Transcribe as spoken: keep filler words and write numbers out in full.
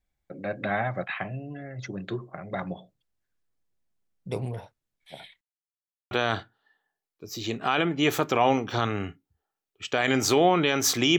đã đá và thắng Juventus khoảng ba một. Đúng rồi. Dass ich in allem dir vertrauen kann, durch deinen Sohn, der uns liebt.